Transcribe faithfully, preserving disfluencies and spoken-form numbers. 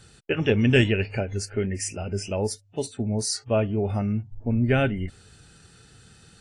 Während der Minderjährigkeit des Königs Ladislaus Postumus war Johann Hunyadi